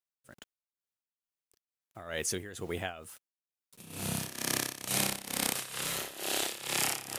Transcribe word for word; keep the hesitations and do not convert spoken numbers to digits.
All right, so here's what we have.